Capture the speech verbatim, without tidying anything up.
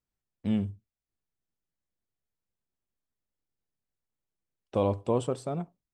امم تلتاشر سنة.